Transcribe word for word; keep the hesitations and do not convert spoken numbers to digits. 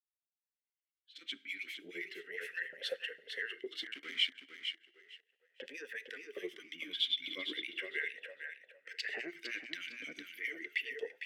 Such a beautiful way to reframe such a terrible situation. To be the victim of abuse is already traumatic, but to have that done by the very people